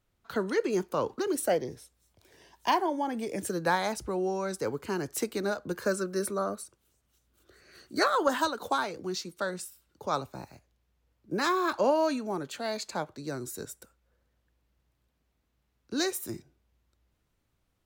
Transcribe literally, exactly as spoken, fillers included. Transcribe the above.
Caribbean folk, let me say this. I don't want to get into the diaspora wars that were kind of ticking up because of this loss. Y'all were hella quiet when she first qualified. Now, oh, you want to trash talk the young sister. Listen.